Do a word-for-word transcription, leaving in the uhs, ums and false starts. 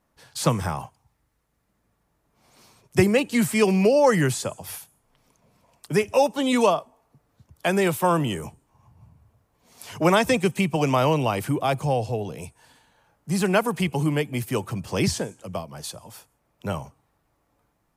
somehow. They make you feel more yourself. They open you up and they affirm you. When I think of people in my own life who I call holy, these are never people who make me feel complacent about myself. No.